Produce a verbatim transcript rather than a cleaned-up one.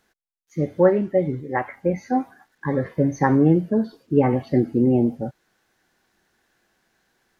Se puede impedir el acceso a los pensamientos y a los sentimientos.